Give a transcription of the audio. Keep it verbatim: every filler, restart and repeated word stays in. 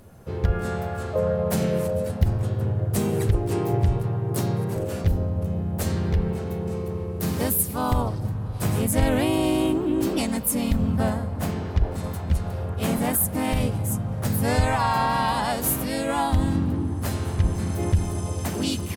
This fall is a ring in the timber, is a space for us to roam. We